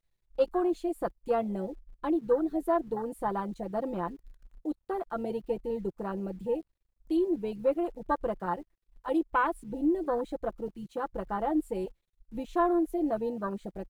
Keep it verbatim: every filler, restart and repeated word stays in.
एकोणीसशे सत्त्याण्णऊ आणि दोन हजार दोन सालांच्या दरम्यान, उत्तर अमेरिकेतील डुकरांमध्ये तीन वेगवेगळे उपप्रकार आणि पाच भिन्न वंशप्रकृतीच्या प्रकारांचे विषाणूंचे नवीन वंशप्रकार